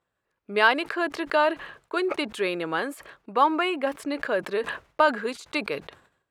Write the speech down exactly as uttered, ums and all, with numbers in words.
میانہِ خٲطرٕ کر کُنہِ تہِ ٹرینہِ منز بمبئی گژھنہٕ خٲطرٕ پگہۭچ ٹکٹ۔